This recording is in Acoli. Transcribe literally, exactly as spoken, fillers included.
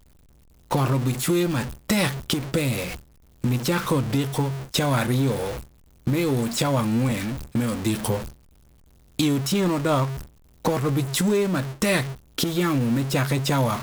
Koth obicwe matek ki pe. Mi cako diko cawa aryo. Me o cawa angwen me odiko. I otieno dok koth obicwe matek ki yamo me cake cawa